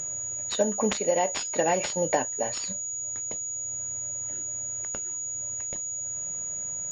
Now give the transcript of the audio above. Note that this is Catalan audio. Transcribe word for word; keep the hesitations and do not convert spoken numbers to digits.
Són considerats treballs notables.